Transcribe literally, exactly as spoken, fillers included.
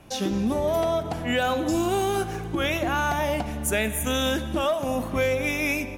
承诺让我为爱再次后悔。